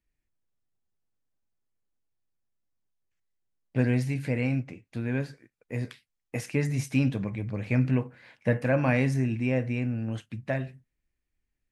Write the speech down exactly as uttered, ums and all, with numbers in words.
Pero es diferente. Tú debes, es, es que es distinto, porque por ejemplo, la trama es del día a día en un hospital.